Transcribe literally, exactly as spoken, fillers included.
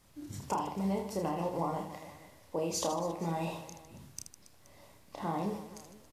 five minutes and I don't want to waste all of my time.